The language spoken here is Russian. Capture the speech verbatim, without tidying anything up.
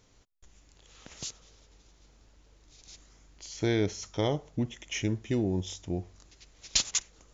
цска путь к чемпионству